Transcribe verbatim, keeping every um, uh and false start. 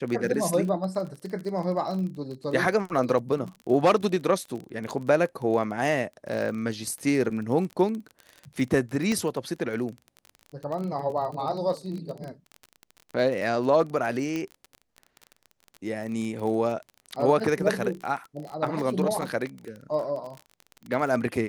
تفتكر دي فبيدرس لي. موهبة مثلا، تفتكر دي موهبة عنده دي لطريقة؟ حاجة من عند ربنا، وبرضه دي دراسته. يعني خد بالك هو معاه آه، ماجستير من هونج كونج في تدريس وتبسيط العلوم. ده كمان هو معاه لغة صيني كمان. ف- يعني الله أكبر عليه. يعني هو انا هو كده بحس كده خارج. برضو، أح- انا أنا أحمد بحس ان غندور أصلا هو خارج اه اه اه الجامعة الأمريكية.